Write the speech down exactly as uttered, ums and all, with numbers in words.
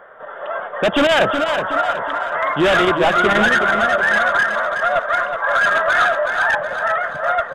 That's it. You ready? That's